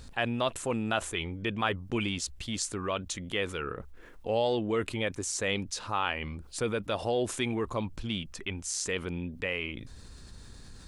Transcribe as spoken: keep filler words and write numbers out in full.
And not for nothing did my bullies piece the rod together, all working at the same time, so that the whole thing were complete in seven days.